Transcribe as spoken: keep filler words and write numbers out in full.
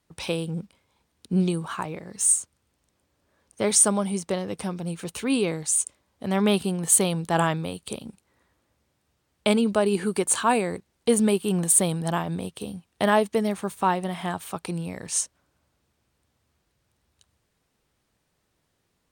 or paying new hires. There's someone who's been at the company for three years and they're making the same that I'm making. Anybody who gets hired is making the same that I'm making. And I've been there for five and a half fucking years.